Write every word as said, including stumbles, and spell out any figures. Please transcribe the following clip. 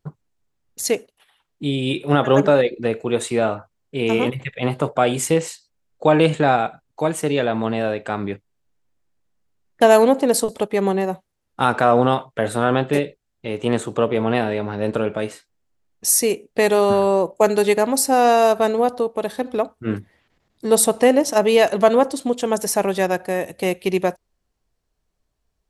Sí, Y una es pregunta verdad. de, de curiosidad. Eh, en Ajá. este- en estos países, ¿cuál es la, cuál sería la moneda de cambio? Cada uno tiene su propia moneda. Ah, cada uno Sí, personalmente eh, tiene su propia moneda, digamos, dentro del país. sí, Mm, pero cuando llegamos a Vanuatu, por ejemplo, mm, los hoteles había, Vanuatu es mucho más desarrollada que, que Kiribati.